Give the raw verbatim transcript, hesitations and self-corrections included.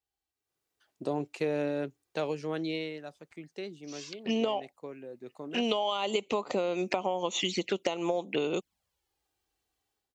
Donc, euh, tu as rejoigné la faculté, j'imagine, Non. l'école de commerce? Non, à l'époque, euh, mes parents refusaient totalement de